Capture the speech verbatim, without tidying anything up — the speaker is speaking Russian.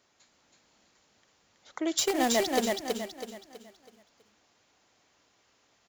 включи номер три